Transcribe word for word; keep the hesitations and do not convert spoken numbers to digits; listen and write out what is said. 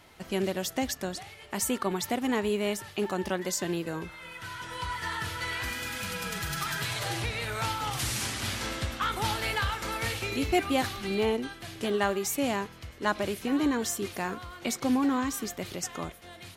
de los textos, así como Esther Benavides en control de sonido. Dice Pierre Brunel que en la Odisea la aparición de Nausicaa es como un oasis de frescor.